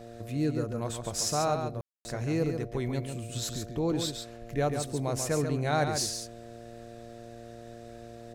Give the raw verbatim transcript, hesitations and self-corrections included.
vida, do nosso passado, da nossa carreira, depoimentos dos escritores criados por Marcelo Linhares.